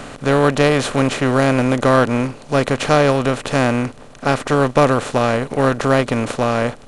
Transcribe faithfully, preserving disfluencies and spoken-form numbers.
There were days when she ran in the garden, like a child of ten, after a butterfly or a dragonfly.